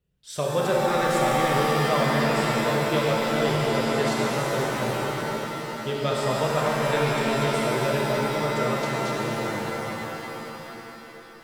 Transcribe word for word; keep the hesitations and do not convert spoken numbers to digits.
ଶବଯାତ୍ରାରେ ସାମିଲ ହେଉଥିବା ଅନେକ ସମ୍ପର୍କୀୟ ମଧ୍ୟ ଏହି ନଦୀରେ ସ୍ନାନ କରିଥାନ୍ତି କିମ୍ବା ଶବଦାହ ପରେ ନିଜ ନିଜ ଶରୀରରେ ପବିତ୍ର ଜଳ ଛିଞ୍ଚି ଦେଇଥାନ୍ତି।